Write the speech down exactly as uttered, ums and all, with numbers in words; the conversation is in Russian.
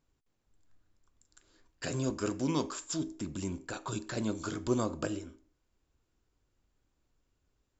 конек горбунок фу ты блин какой конек горбунок блин